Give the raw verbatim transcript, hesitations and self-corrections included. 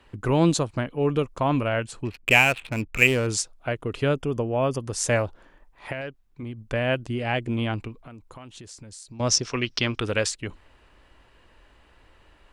The groans of my older comrades, whose gasps and prayers I could hear through the walls of the cell, helped me bear the agony until unconsciousness mercifully came to the rescue.